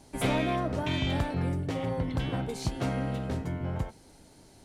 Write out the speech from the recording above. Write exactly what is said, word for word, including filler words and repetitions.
空はたぐも眩しい